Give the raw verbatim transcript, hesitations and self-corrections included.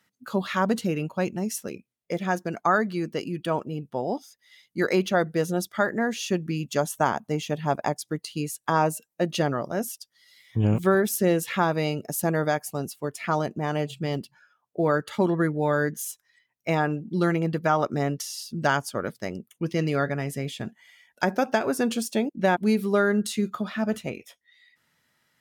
cohabitating quite nicely. It has been argued that you don't need both. Your H R business partner should be just that. They should have expertise as a generalist yeah. versus having a center of excellence for talent management or total rewards and learning and development, that sort of thing within the organization. I thought that was interesting that we've learned to cohabitate.